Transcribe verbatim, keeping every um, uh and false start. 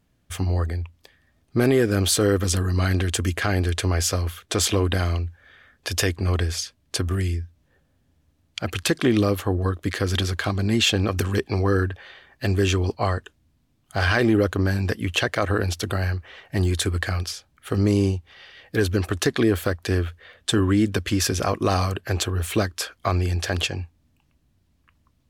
from Morgan. Many of them serve as a reminder to be kinder to myself, to slow down, to take notice, to breathe. I particularly love her work because it is a combination of the written word and visual art. I highly recommend that you check out her Instagram and YouTube accounts. For me, it has been particularly effective to read the pieces out loud and to reflect on the intention.